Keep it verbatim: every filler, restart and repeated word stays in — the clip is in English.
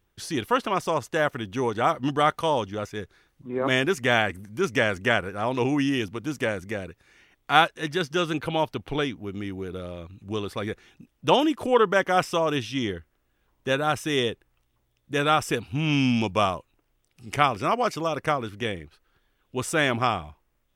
see it. The first time I saw Stafford at Georgia, I remember I called you. I said, yep. man, this guy, this guy's got it. I don't know who he is, but this guy's got it. I, it just doesn't come off the plate with me with uh, Willis like that. The only quarterback I saw this year that I said that I said hmm about in college, and I watch a lot of college games, was Sam Howell.